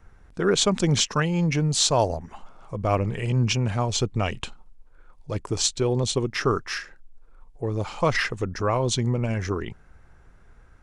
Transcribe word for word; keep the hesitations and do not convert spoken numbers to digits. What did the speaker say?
There is something strange and solemn about an engine house at night, like the stillness of a church or the hush of a drowsing menagerie.